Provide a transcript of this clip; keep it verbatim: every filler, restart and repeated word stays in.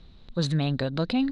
Was the man good looking?